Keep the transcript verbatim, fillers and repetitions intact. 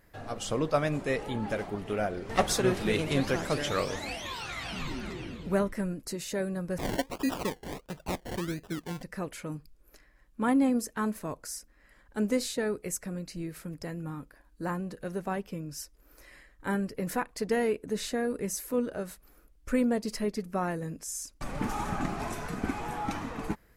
Absolutamente intercultural. Absolutely intercultural. Welcome to show number thirty-six of Absolutely Intercultural. My name's Anne Fox, and this show is coming to you from Denmark, land of the Vikings. And in fact today the show is full of premeditated violence.